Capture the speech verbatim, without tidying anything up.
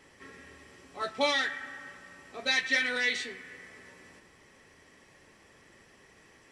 are part of that generation.